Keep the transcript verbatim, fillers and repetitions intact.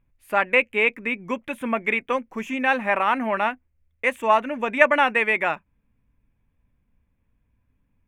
ਸਾਡੇ ਕੇਕ ਦੀ ਗੁਪਤ ਸਮੱਗਰੀ ਤੋਂ ਖੁਸ਼ੀ ਨਾਲ ਹੈਰਾਨ ਹੋਣਾ ਇਹ ਸੁਆਦ ਨੂੰ ਵਧੀਆ ਬਣਾ ਦੇਵੇਗਾ।